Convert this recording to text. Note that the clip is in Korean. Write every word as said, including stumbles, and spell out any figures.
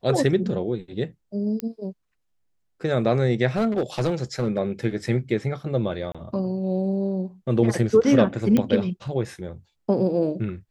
아, 어, 정- 재밌더라고 이게. 오, 그냥 나는 이게 하는 거 과정 자체는 나는 되게 재밌게 생각한단 말이야. 어, 난 야, 너무 재밌어. 불 요리가 앞에서 막 재밌긴 내가 해. 하고 있으면. 어어어. 음.